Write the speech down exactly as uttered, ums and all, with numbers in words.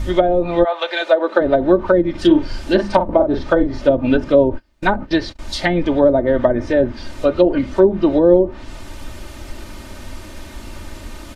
everybody else in the world looking at us like we're crazy. Like, we're crazy too. Let's talk about this crazy stuff and let's go, not just change the world like everybody says, but go improve the world